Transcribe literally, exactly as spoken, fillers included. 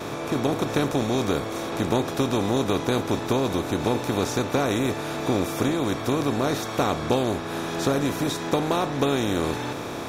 Que bom que o tempo muda, que bom que tudo muda o tempo todo, que bom que você está aí com frio e tudo, mas tá bom. Só é difícil tomar banho.